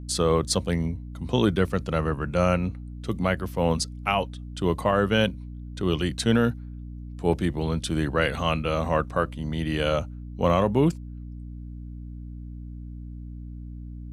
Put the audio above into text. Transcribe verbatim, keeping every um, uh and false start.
So it's something completely different than I've ever done. Took microphones out to a car event, to Elite Tuner, pull people into the Right Honda Hard Parking Media One Auto booth.